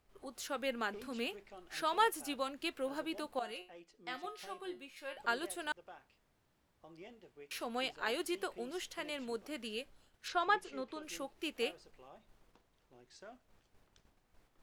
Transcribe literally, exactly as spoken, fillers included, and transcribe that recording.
উৎসবের মাধ্যমে সমাজ জীবনকে প্রভাবিত করে এমন সকল বিষয়ের আলোচনা সময় আয়োজিত অনুষ্ঠানের মধ্যে দিয়ে সমাজ নতুন শক্তিতে